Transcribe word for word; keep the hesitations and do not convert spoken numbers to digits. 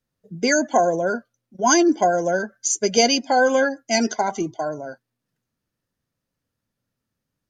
beer parlor, wine parlor, spaghetti parlor, and coffee parlor.